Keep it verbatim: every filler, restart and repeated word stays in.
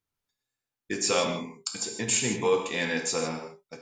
It's um it's an interesting book, and it's a, a